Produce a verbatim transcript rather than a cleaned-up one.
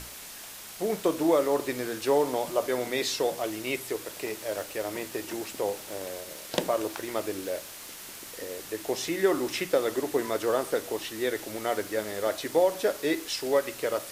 Punto due all'ordine del giorno l'abbiamo messo all'inizio perché era chiaramente giusto eh, farlo prima del, eh, del Consiglio, l'uscita dal gruppo di maggioranza del consigliere comunale Diana Raci Borgia e sua dichiarazione.